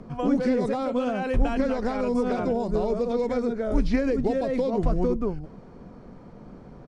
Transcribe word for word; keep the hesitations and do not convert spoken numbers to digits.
O que jogar, o que jogar no lugar do Ronaldo, o dinheiro é igual para todo mundo.